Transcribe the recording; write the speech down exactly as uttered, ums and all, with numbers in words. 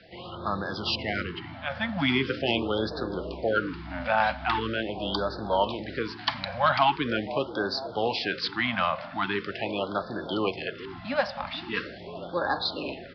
um, as a strategy. I think we need to find ways to report that element of the U S involvement, because we're helping them put this bullshit screen up where they pretend they have nothing to do with it. U S Wash. Yeah. We're actually